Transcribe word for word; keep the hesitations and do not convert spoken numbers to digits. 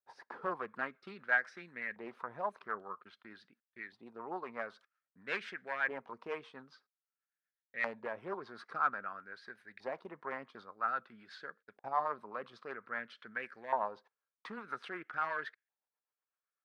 COVID nineteen vaccine mandate for healthcare workers Tuesday. Tuesday. The ruling has nationwide implications. And uh, here was his comment on this. If the executive branch is allowed to usurp the power of the legislative branch to make laws, two of the three powers